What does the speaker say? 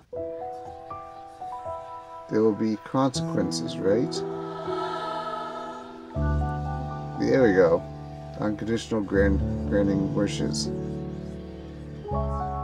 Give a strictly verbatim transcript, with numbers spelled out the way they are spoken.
there will be consequences, right? There we go. Unconditional grant, granting wishes.